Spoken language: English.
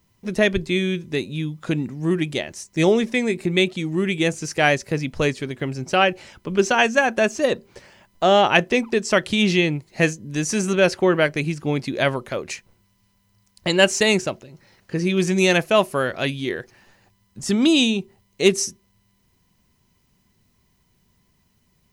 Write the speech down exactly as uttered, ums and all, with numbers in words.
The type of dude that you couldn't root against. The only thing that could make you root against this guy is because he plays for the Crimson Tide. But besides that, that's it. Uh, I think that Sarkisian has, this is the best quarterback that he's going to ever coach. And that's saying something because he was in the N F L for a year. To me, it's